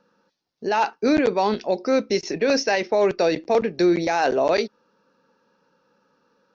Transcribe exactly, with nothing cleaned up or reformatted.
La urbon okupis rusaj fortoj por du jaroj.